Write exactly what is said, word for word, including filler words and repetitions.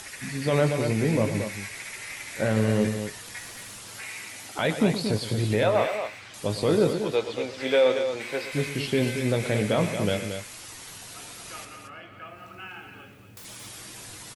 Die sollen einfach so ein Ding machen. Ähm, Eignungstest für die Lehrer? Was soll das? Gut, dass wenn die Lehrer den Test nicht bestehen, sind dann keine Beamten mehr.